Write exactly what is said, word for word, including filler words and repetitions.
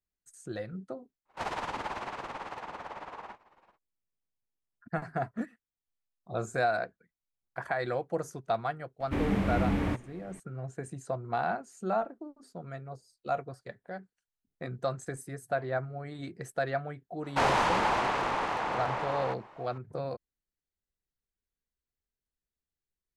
¿Es lento? O sea, ajá, y luego por su tamaño, ¿cuánto durarán los días? No sé si son más largos o menos largos que acá. Entonces sí estaría muy, estaría muy curioso cuánto, cuánto,